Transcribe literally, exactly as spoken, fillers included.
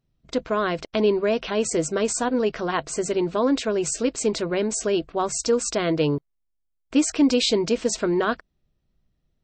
deprived, and in rare cases may suddenly collapse as it involuntarily slips into R E M sleep while still standing. This condition differs from N U C.